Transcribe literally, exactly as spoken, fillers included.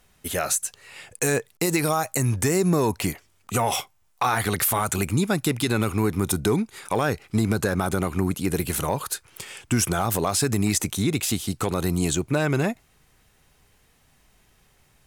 Gast, uh, heb je een demoke? Ja, eigenlijk vaartelijk niet, want ik heb je dat nog nooit moeten doen. Allee, niemand heeft mij dat nog nooit eerder gevraagd. Dus nou, voilà, de eerste keer, ik zeg, ik kon dat niet eens opnemen, hè.